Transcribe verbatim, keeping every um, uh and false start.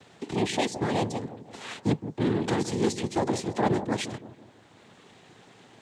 И шесть на один. Кажется, есть учеба с Виталием почты.